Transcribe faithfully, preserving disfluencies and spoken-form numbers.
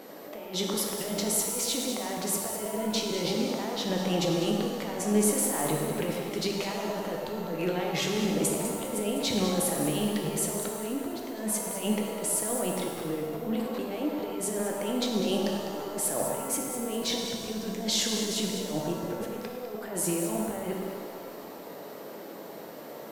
estratégicos durante as festividades para garantir agilidade no atendimento, caso necessário. O prefeito de Caraguatatuba, Aguilar Júnior, esteve presente no lançamento e ressaltou a importância da interação entre o poder público e a empresa no atendimento da população, principalmente no período das chuvas de verão, e aproveitou a ocasião para